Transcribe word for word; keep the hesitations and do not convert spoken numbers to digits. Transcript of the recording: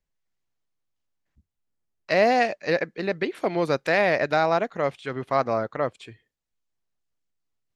É, é- ele é bem famoso até, é da Lara Croft. Já ouviu falar da Lara Croft?